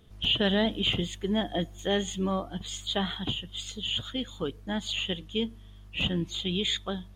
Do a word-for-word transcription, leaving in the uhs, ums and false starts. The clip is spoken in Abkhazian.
Шәара ишәызкны адҵа змоу аԥсцәаҳа шәыԥсы шәхихуеит, нас шәаргьы шәынцәа ишҟа